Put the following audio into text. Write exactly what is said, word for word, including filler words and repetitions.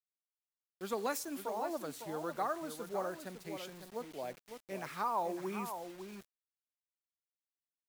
There's a lesson for all of us here, regardless of what our temptations look like, and how we